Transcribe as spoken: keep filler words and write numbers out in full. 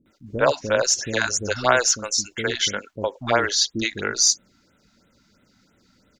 Belfast has the highest concentration of Irish speakers.